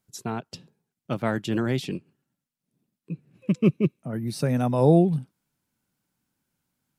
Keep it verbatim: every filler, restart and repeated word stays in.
It's not of our generation. Are you saying I'm old?